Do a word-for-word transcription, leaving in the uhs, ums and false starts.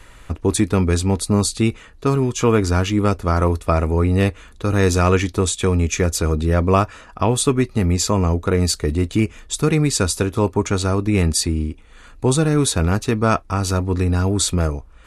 Nad pocitom bezmocnosti, ktorú človek zažíva tvárou tvár vojne, ktorá je záležitosťou ničiaceho diabla, a osobitne myslel na ukrajinské deti, s ktorými sa stretol počas audiencií. Pozerajú sa na teba a zabudli na úsmev.